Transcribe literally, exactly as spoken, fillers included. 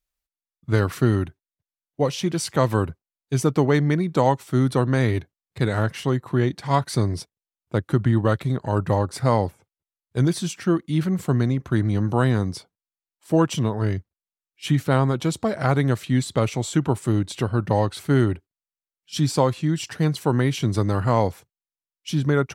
Their food. What she discovered is that the way many dog foods are made can actually create toxins that could be wrecking our dog's health, and this is true even for many premium brands. Fortunately, she found that just by adding a few special superfoods to her dog's food, she saw huge transformations in their health. She's made a